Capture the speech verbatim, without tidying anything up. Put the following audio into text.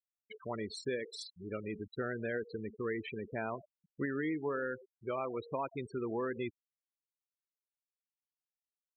twenty-six. You don't need to turn there. It's in the creation account. We read where God was talking to the Word, and He